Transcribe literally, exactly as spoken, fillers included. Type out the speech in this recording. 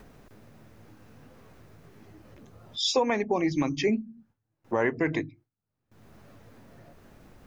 So many ponies munching. Very pretty.